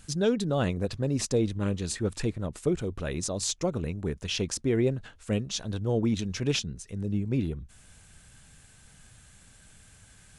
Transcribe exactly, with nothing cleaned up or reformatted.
There's no denying that many stage managers who have taken up photoplays are struggling with the Shakespearean, French and Norwegian traditions in the new medium.